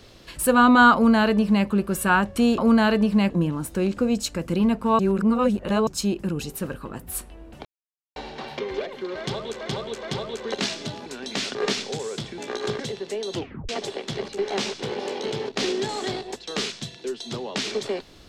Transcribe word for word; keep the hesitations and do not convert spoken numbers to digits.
Sa vama u narednih nekoliko sati, u narednih nekoliko Milan Stojiljković, Katarina Ko, Jurgnovoj, Reloći, Ružica Vrhovac. Available.